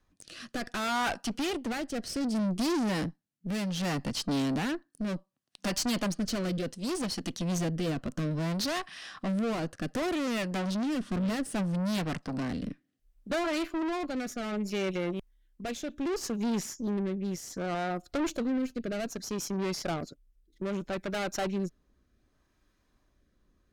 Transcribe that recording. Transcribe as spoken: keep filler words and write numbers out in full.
Так, а теперь давайте обсудим виза, ВНЖ точнее, да? Ну, точнее, там сначала идет виза, все-таки виза Д, а потом ВНЖ, вот, которые должны оформляться вне Португалии. Да, их много на самом деле. Большой плюс виз, именно виз, в том, что вы можете подаваться всей семьей сразу. Может подаваться один